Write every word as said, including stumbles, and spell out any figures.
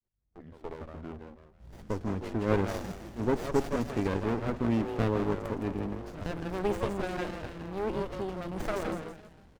Talking about Curatus. What's, what's next for you guys? How can we follow what, what you're doing next? We're releasing the new E P and the new solo.